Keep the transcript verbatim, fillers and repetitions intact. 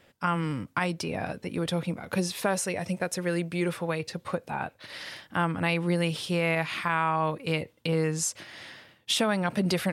um, idea that you were talking about, because firstly, I think that's a really beautiful way to put that. Um, and I really hear how it is showing up in different